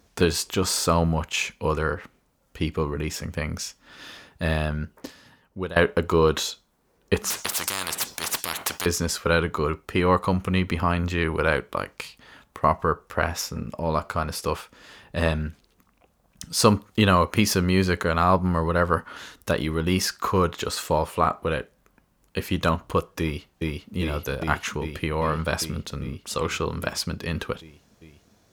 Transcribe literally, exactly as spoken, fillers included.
there's just so much other people releasing things um, without a good, it's, it's again, it's, it's back to business, without a good P R company behind you, without like proper press and all that kind of stuff. Um, some, you know, a piece of music or an album or whatever that you release could just fall flat without, if you don't put the, the you know, the, the actual the, P R the, investment the, and the, social investment into it.